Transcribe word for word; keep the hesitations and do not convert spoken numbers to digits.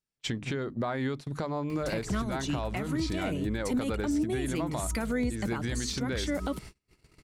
Çünkü ben YouTube kanalını eskiden kaldığım için, yani yine o kadar eski değilim ama izlediğim için de eski.